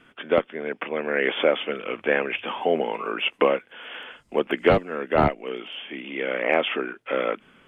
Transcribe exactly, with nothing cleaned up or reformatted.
conducting a preliminary assessment of damage to homeowners. But what the governor got was he uh, asked for uh,